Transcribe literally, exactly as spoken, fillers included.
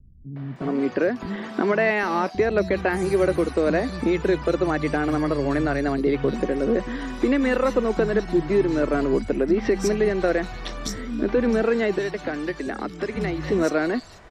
Metre നമ്മുടെ R T ആറിലൊക്കെ tank ഇവിടെ കൊടുത്ത പോലെ മീറ്റർ ഇപ്പുറത്ത് മാറ്റിയിട്ടാണ് നമ്മുടെ റോണിൽ എന്ന് പറയുന്ന വണ്ടിയിൽ കൊടുത്തിട്ടുള്ളത്. പിന്നെ മിററൊക്കെ നോക്കുക, പുതിയൊരു മിററാണ് കൊടുത്തിട്ടുള്ളത്. ഈ സെഗ്മെന്റിൽ എന്താ പറയുക, ഇങ്ങനത്തെ ഒരു മിറർ ഞാൻ ഇതുവരെയായിട്ട് കണ്ടിട്ടില്ല. അത്രയ്ക്ക് നൈസ് മിററാണ്.